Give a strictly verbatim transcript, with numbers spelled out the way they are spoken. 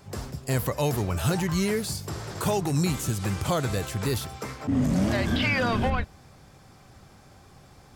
And for over one hundred years, Kogel Meats has been part of that tradition. That Kia avoid